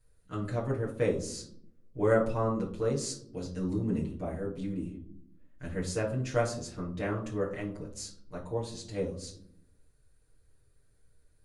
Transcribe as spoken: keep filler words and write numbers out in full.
uncovered her face, whereupon the place was illuminated by her beauty, and her seven tresses hung down to her anklets like horses' tails.